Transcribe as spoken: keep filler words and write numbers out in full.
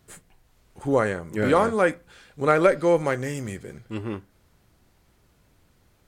who I am. Yeah, Beyond yeah. like when I let go of my name even. Mm-hmm.